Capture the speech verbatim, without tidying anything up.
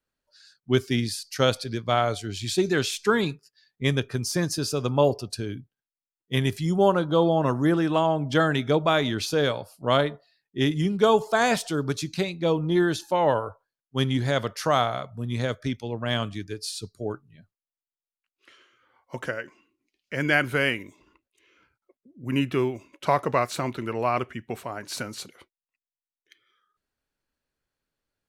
with these trusted advisors. You see, there's strength in the consensus of the multitude. And if you want to go on a really long journey, go by yourself, right? It, you can go faster, but you can't go near as far when you have a tribe, when you have people around you that's supporting you. Okay. In that vein, we need to talk about something that a lot of people find sensitive.